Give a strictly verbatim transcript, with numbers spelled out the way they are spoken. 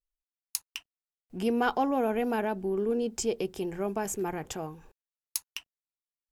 Gima oluorore marambulu nitie e kind rombas maratong'.